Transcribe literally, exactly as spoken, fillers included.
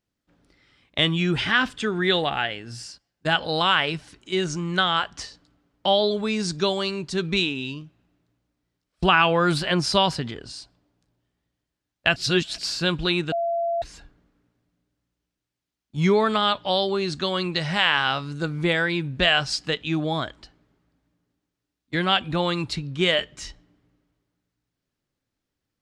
And you have to realize that life is not always going to be flowers and sausages. That's just simply the truth. You're not always going to have the very best that you want. You're not going to get